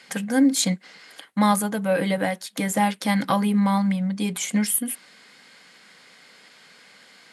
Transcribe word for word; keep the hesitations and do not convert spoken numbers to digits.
Tırdığın için mağazada, böyle, belki gezerken alayım mı almayayım mı diye düşünürsün.